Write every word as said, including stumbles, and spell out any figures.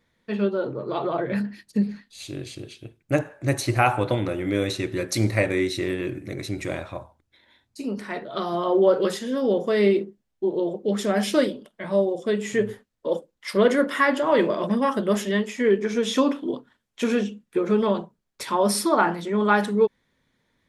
退休的老老老人。是是是。那那其他活动呢？有没有一些比较静态的一些那个兴趣爱好？静态的，呃，我我其实我会，我我我喜欢摄影，然后我会去，我除了就是拍照以外，我会花很多时间去就是修图，就是比如说那种调色啊那些用 Lightroom。